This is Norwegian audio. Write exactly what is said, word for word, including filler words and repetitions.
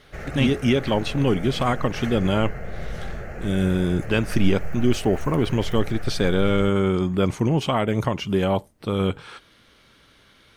I, I et land som Norge så er kanskje denne uh, den friheten du står for da, hvis man skal kritisere den for noe, så er den kanskje det at uh,